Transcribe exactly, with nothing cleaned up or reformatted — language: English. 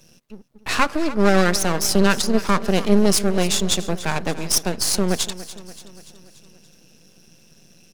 how can we grow ourselves to not just be confident in this relationship with God that we've spent so much time